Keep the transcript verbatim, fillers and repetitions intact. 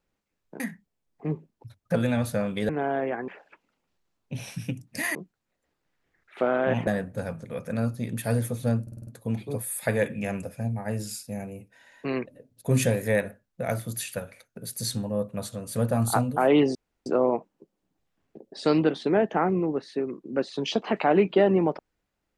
خلينا مثلا بعيد انا يعني ف عن الذهب دلوقتي. انا مش عايز الفلوس مثلاً تكون محطوطة في حاجة جامدة، فاهم؟ عايز يعني مم. تكون شغالة، عايز فلوس تشتغل. استثمارات مثلا، سمعت عن ع- ساندر؟ عايز اه ساندر، سمعت عنه، بس بس مش هضحك عليك يعني، ما